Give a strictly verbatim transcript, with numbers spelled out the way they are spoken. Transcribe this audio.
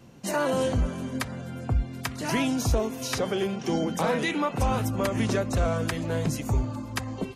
Dreams of shoveling dough. I did my part, my Bridgerton in ninety-four.